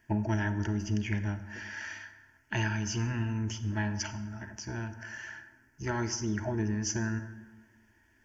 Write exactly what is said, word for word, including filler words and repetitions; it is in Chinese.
活过来我都已经觉得，哎呀，已经挺漫长了。这要是以后的人生